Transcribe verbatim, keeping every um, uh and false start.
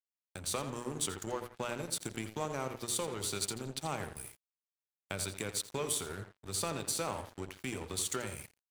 and some moons or dwarf planets could be flung out of the solar system entirely. As it gets closer, the sun itself would feel the strain.